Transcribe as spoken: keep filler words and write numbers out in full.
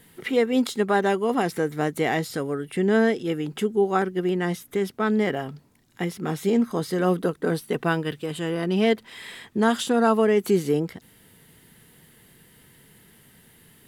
Fievin նպատակով հաստատված է այս սովորությունը եւ ինչու կուղարկվին այս տեսփանները։ Այս մասին խոսելով դոկտոր Ստեփան Գրկեշարյանի հետ նախ շնորհավորեցի զինք